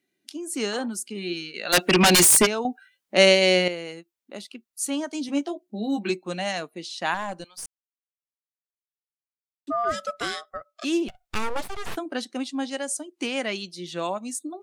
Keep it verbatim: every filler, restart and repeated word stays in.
quinze anos que ela permaneceu, é, acho que sem atendimento ao público, né? Fechado, não sei. E uma geração, praticamente uma geração inteira aí de jovens não